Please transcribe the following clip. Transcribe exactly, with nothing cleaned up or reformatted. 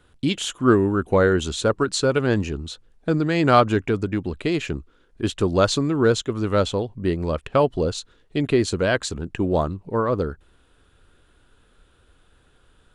Each screw requires a separate set of engines, and the main object of the duplication is to lessen the risk of the vessel being left helpless in case of accident to one or other.